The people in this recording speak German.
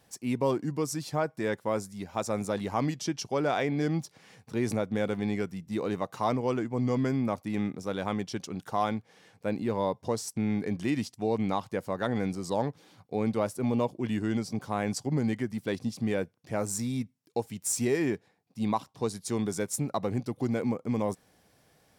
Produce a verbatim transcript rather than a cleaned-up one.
Eberl über sich hat, der quasi die Hasan Salihamidzic-Rolle einnimmt. Dresden hat mehr oder weniger die, die Oliver Kahn-Rolle übernommen, nachdem Salihamidzic und Kahn dann ihrer Posten entledigt wurden nach der vergangenen Saison. Und du hast immer noch Uli Hoeneß und Karl-Heinz Rummenigge, die vielleicht nicht mehr per se offiziell die Machtposition besetzen, aber im Hintergrund immer, immer noch